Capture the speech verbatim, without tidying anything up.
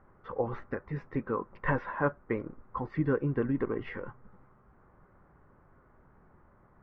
or statistical tests have been considered in the literature.